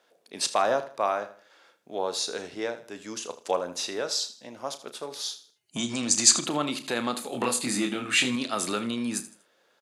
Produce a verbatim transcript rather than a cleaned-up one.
inspired by was uh, here the use of volunteers in hospitals. Jedním z diskutovaných témat v oblasti zjednodušení a zlevnění